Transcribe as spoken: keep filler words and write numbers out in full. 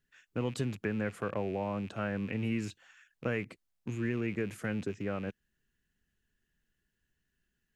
Middleton's been there for a long time, and he's like really good friends with Giannis.